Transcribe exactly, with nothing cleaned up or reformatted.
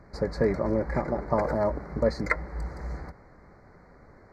So too, but I'm going to cut that part out. Basically